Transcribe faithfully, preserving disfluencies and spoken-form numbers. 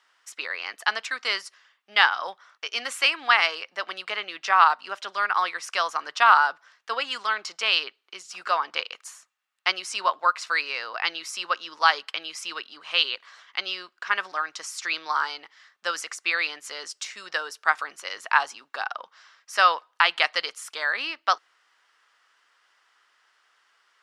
experience. And the truth is, no. In the same way that when you get a new job, you have to learn all your skills on the job, the way you learn to date is you go on dates. And you see what works for you, and you see what you like, and you see what you hate, and you kind of learn to streamline those experiences to those preferences as you go. So I get that it's scary, but